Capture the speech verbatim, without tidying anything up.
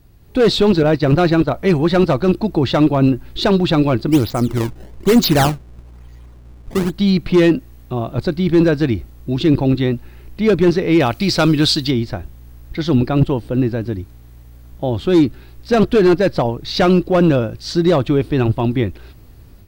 对使用者来讲，他想找，哎，我想找跟 Google 相关、项目相关的，这边有三篇，点起来，这是第一篇啊、呃，这第一篇在这里，无限空间；第二篇是 A R， 第三篇就是世界遗产，这是我们刚做分类在这里。哦，所以这样对人在找相关的资料就会非常方便。